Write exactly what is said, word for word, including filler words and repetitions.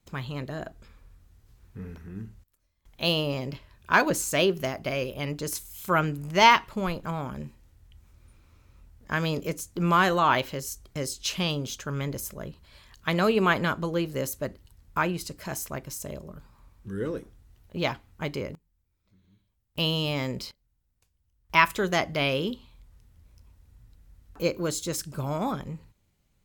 my hand up. Mm-hmm. And I was saved that day. And just from that point on, I mean, it's my life has, has changed tremendously. I know you might not believe this, but I used to cuss like a sailor. Really? Yeah, I did. Mm-hmm. And after that day, it was just gone.